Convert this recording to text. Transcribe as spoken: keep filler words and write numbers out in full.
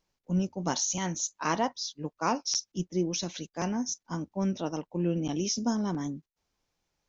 unir comerciants àrabs locals i tribus africanes en contra del colonialisme alemany.